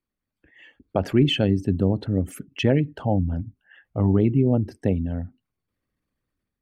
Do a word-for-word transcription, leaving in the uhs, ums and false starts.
Patricia is the daughter of Jerry Tallman, a radio entertainer.